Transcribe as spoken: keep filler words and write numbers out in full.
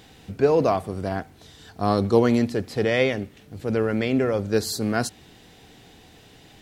build off of that uh, going into today and, and for the remainder of this semester.